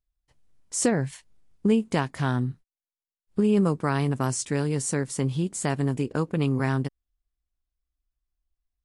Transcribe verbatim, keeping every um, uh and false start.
Surf. League dot com. Liam O'Brien of Australia surfs in Heat seven of the opening round.